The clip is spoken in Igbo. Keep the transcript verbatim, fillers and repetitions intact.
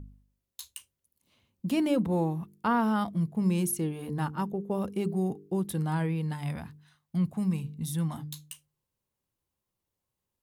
Gịnị bụ aha nkume esere na akwụkwọ ego otu narị naira? Nkume Zuma.